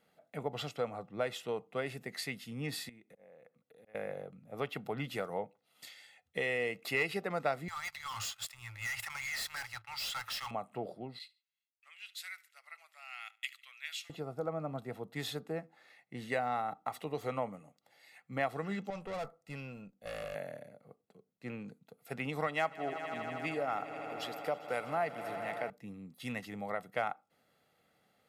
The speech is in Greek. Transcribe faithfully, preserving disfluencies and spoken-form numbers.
Εγώ από εσάς το έμαθα τουλάχιστον, το έχετε ξεκινήσει ε, ε, εδώ και πολύ καιρό ε, και έχετε μεταβεί ο ίδιος στην Ινδία, έχετε μιλήσει με αρκετούς αξιωματούχους. Νομίζω ότι ξέρετε τα πράγματα εκ των έσω και θα θέλαμε να μας διαφωτίσετε για αυτό το φαινόμενο. Με αφορμή λοιπόν τώρα την, ε, την φετινή χρονιά που η Ινδία ουσιαστικά περνάει πληθυσμιακά την Κίνα και δημογραφικά